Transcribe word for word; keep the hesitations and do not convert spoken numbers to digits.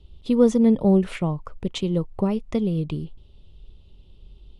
He was in an old frock, but she looked quite the lady.